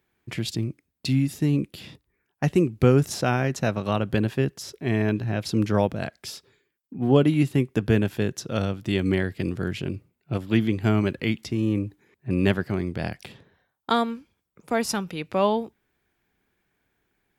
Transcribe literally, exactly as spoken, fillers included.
Interesting. Do you think, I think both sides have a lot of benefits and have some drawbacks. What do you think the benefits of the American version of leaving home at eighteen and never coming back? Um, for some people,